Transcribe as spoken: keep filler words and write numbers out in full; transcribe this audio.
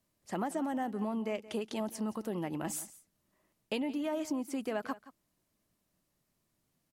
さまざまな部門で経験を積むことになります。エヌディーアイエス については